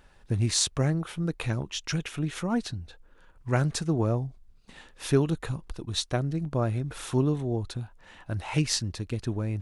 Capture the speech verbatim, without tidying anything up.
Then he sprang from the couch, dreadfully frightened, ran to the well, filled a cup that was standing by him full of water, and hastened to get away in